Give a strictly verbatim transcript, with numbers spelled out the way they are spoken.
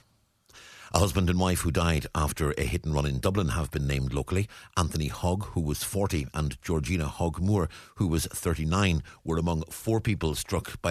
A husband and wife who died after a hit and run in Dublin have been named locally. Anthony Hogg, who was forty, and Georgina Hogg Moore, who was thirty-nine, were among four people struck by